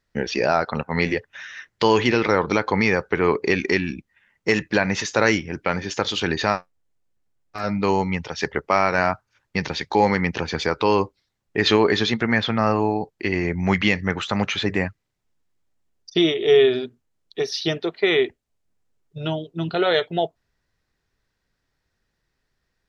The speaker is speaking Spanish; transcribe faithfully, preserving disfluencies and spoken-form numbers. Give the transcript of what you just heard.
universidad, con la familia, todo gira alrededor de la comida, pero el, el, el plan es estar ahí, el plan es estar socializando mientras se prepara, mientras se come, mientras se hace todo. Eso, eso siempre me ha sonado eh, muy bien, me gusta mucho esa idea. Sí, eh, eh, siento que no, nunca lo había como